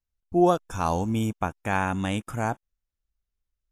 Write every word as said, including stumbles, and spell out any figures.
พวกเขามีปากกาไหมครับ